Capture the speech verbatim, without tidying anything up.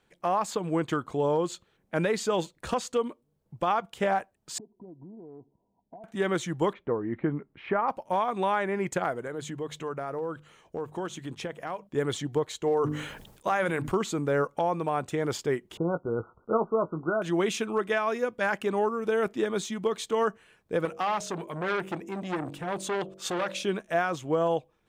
awesome winter clothes, and they sell custom Bobcat gear at the M S U Bookstore. You can shop online anytime at M S U bookstore dot org, or of course you can check out the M S U Bookstore live and in person there on the Montana State campus. They also have some graduation regalia back in order there at the M S U Bookstore. They have an awesome American Indian Council selection as well.